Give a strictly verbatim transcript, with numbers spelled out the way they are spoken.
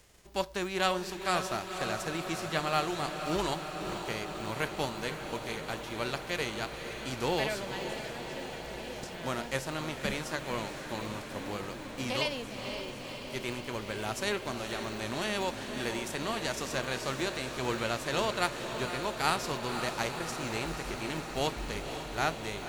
poste virado en su casa, se le hace difícil llamar a Luma, uno, porque no responden, porque archivan las querellas, y dos, bueno, esa no es mi experiencia con, con nuestro pueblo. Y ¿Qué dos, le dicen? Que tienen que volverla a hacer cuando llaman de nuevo, y le dicen, no, ya eso se resolvió, tienen que volver a hacer otra. Yo tengo casos donde hay residentes que tienen postes, ¿verdad?, de